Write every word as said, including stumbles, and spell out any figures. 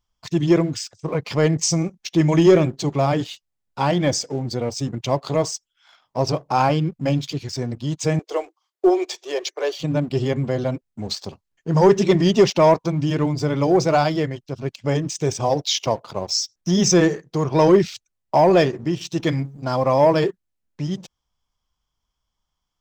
Aktivierungsfrequenzen stimulieren zugleich eines unserer sieben Chakras, also ein menschliches Energiezentrum und die entsprechenden Gehirnwellenmuster. Im heutigen Video starten wir unsere lose Reihe mit der Frequenz des Halschakras. Diese durchläuft alle wichtigen neurale Beats